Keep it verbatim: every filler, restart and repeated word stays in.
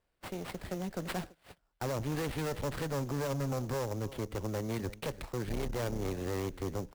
C'est très bien comme ça. Alors, vous avez fait votre entrée dans le gouvernement Borne qui a été remanié le quatre juillet dernier. Vous avez été donc